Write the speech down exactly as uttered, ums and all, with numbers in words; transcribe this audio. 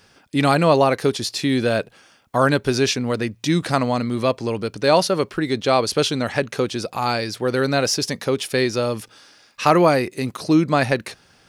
You know, I know a lot of coaches too that are in a position where they do kind of want to move up a little bit, but they also have a pretty good job, especially in their head coach's eyes, where they're in that assistant coach phase of, how do I include my head coach